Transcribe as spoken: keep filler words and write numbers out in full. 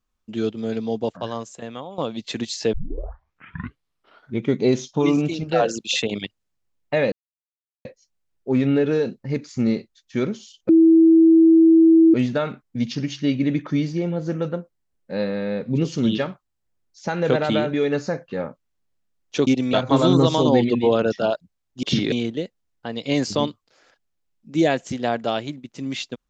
diyordum. Öyle MOBA falan sevmem ama Witcher üç seviyorum. Yok yok, e-sporun içinde tarzı bir şey mi? Evet. Oyunları hepsini tutuyoruz. O yüzden Witcher üç ile ilgili bir quiz game hazırladım. Ee, bunu sunacağım. Senle Çok beraber iyi. bir oynasak ya. Çok yirmi uzun zaman oldu bu arada girmeyeli. Hani en son Hı-hı. D L C'ler dahil bitirmiştim